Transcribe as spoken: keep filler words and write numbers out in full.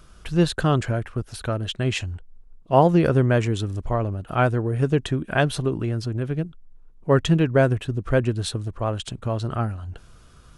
to this contract with the Scottish nation. All the other measures of the Parliament either were hitherto absolutely insignificant, or tended rather to the prejudice of the Protestant cause in Ireland.